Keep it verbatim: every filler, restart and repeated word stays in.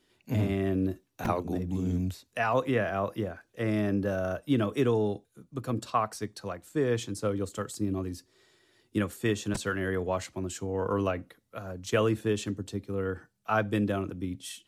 mm-hmm. and algal maybe, blooms. Al, yeah, al, yeah, and uh, you know it'll become toxic to like fish, and so you'll start seeing all these, you know, fish in a certain area wash up on the shore, or like uh, jellyfish in particular. I've been down at the beach